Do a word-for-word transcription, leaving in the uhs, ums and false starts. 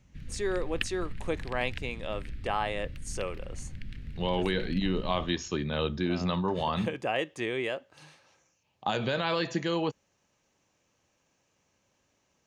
What's your what's your quick ranking of diet sodas? Well, we you obviously know Dew's uh, number one. Diet Dew, yep. I then I like to go with